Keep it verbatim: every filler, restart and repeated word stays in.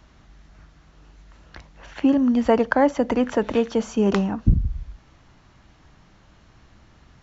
фильм не зарекайся тридцать третья серия